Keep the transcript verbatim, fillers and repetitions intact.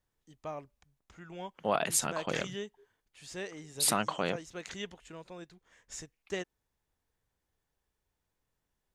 il parle plus loin, Ouais, où il c'est se met à incroyable. crier, tu sais, et ils C'est avaient, ils- enfin, incroyable. il se met à crier pour que tu l'entendes et tout. C'est tellement